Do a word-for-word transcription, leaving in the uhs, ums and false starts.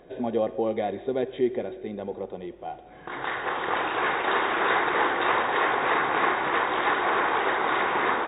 Magyar Polgári Szövetség, Kereszténydemokrata Néppárt.